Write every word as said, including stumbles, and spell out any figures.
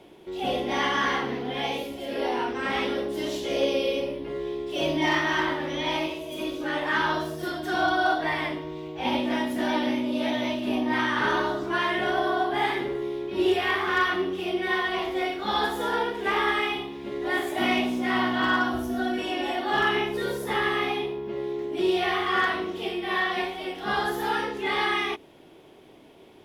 Kinder haben Recht für Meinung zu stehen. Kinder haben Recht, sich mal auszutoben. Eltern sollen ihre Kinder auch mal loben. Wir haben Kinderrechte groß und klein, das Recht darauf, so wie wir wollen zu sein. Wir haben Kinderrechte groß und klein.